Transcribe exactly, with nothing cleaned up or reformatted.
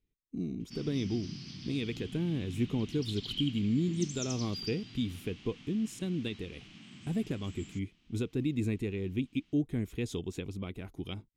Hmm, c'était bien beau. Mais avec le temps, à ce compte-là vous a coûté des milliers de dollars en frais, puis vous ne faites pas une scène d'intérêt. Avec la Banque Q, vous obtenez des intérêts élevés et aucun frais sur vos services bancaires courants.